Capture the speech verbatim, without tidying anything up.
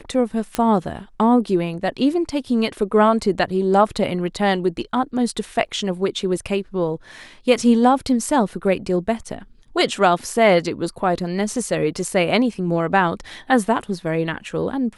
spectre of her father, arguing that even taking it for granted that he loved her in return with the utmost affection of which he was capable, yet he loved himself a great deal better, which Ralph said it was quite unnecessary to say anything more about, as that was very natural and